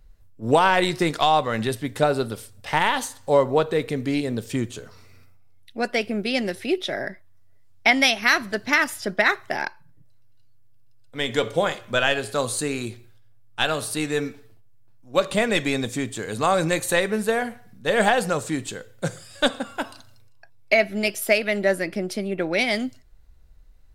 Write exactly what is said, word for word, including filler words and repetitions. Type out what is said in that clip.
Why do you think Auburn? Just because of the past or what they can be in the future? What they can be in the future. And they have the past to back that. I mean, good point. But I just don't see, I don't see them. What can they be in the future? As long as Nick Saban's there, there has no future. If Nick Saban doesn't continue to win.